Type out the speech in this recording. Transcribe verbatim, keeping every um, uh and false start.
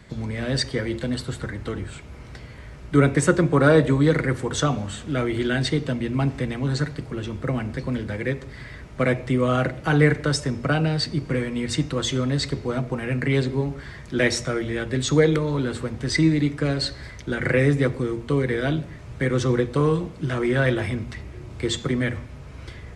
comunidades que habitan estos territorios. Durante esta temporada de lluvias reforzamos la vigilancia y también mantenemos esa articulación permanente con el DAGRET para activar alertas tempranas y prevenir situaciones que puedan poner en riesgo la estabilidad del suelo, las fuentes hídricas, las redes de acueducto veredal, pero sobre todo la vida de la gente, que es primero.